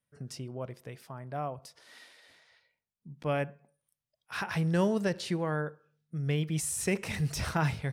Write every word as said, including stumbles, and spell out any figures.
What if they find out? But I know that you are maybe sick and tired